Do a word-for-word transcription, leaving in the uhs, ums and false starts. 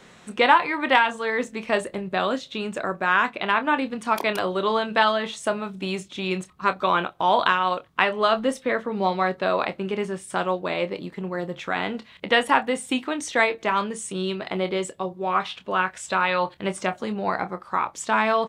Get out your bedazzlers because embellished jeans are back, and I'm not even talking a little embellished. Some of these jeans have gone all out. I love this pair from Walmart though. I think it is a subtle way that you can wear the trend. It does have this sequin stripe down the seam, and it is a washed black style, and it's definitely more of a crop style.